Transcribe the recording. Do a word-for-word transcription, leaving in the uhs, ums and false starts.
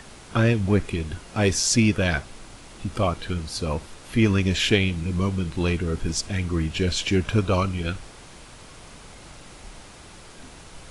I am wicked, I see that, he thought to himself, feeling ashamed a moment later of his angry gesture to Donya.